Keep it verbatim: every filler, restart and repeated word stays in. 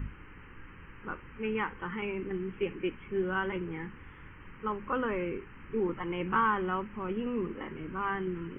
แบบไม่อยากจะให้มันเสี่ยงติดเชื้ออะไรเงี้ยเราก็เลยอยู่แต่ในบ้านแล้วพอยิ่งอยู่แต่ในบ้าน